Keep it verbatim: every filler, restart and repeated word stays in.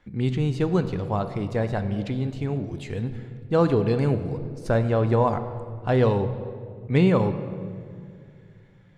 迷之一些问题的话，可以加一下迷之音听友五群幺九零零五三幺幺二，还有没有